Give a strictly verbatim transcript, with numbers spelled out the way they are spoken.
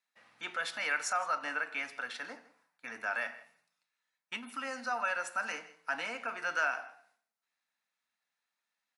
ಈ ಪ್ರಶ್ನೆ ಎರಡು ಸಾವಿರದ ಹದಿನೈದರ ಕೆ ಎಸ್ ಪರೀಕ್ಷೆಯಲ್ಲಿ ಕೇಳಿದ್ದಾರೆ. ಇನ್ಫ್ಲೂಯೆನ್ಸಾ ವೈರಸ್ನಲ್ಲಿ ಅನೇಕ ವಿಧದ